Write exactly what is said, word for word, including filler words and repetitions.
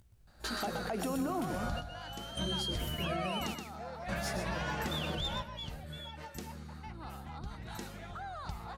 I, I don't know.